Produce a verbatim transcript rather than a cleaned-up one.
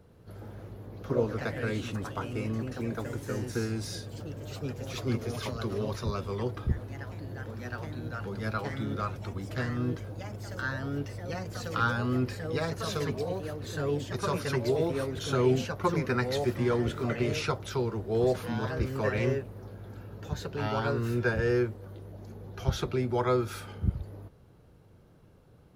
Put all the decorations back in, cleaned out the filters. Just need to top the water level up. But yeah, I'll do that at the weekend. And yeah, so and yeah, it's so so it's off to Wharf. So probably the next video is going to be a shop tour of Wharf and what they've got in. Possibly what of, and uh, possibly what of.